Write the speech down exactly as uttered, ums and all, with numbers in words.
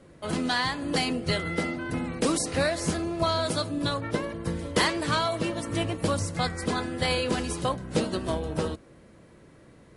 A man named Dylan, whose cursing was of note, and how he was digging for spuds one day when he spoke to the mole.